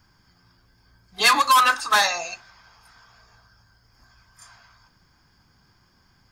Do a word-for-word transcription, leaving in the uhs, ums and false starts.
Yeah, we're going to play.